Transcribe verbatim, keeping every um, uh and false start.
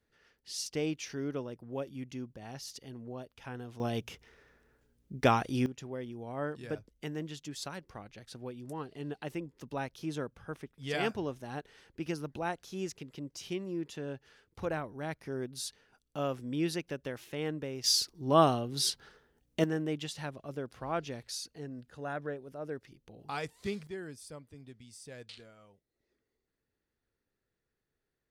stay true to like what you do best and what kind of like got you to where you are, yeah. but and then just do side projects of what you want. And I think the Black Keys are a perfect yeah. example of that, because the Black Keys can continue to put out records of music that their fan base loves, and then they just have other projects and collaborate with other people. I think there is something to be said, though,